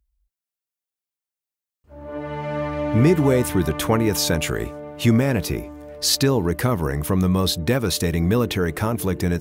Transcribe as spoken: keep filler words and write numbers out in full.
Midway through the twentieth century, humanity, still recovering from the most devastating military conflict in its